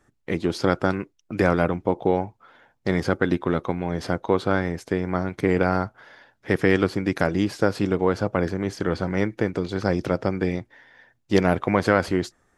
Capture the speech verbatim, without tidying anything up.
Ellos tratan de hablar un poco en esa película como esa cosa de este man que era jefe de los sindicalistas y luego desaparece misteriosamente. Entonces ahí tratan de llenar como ese vacío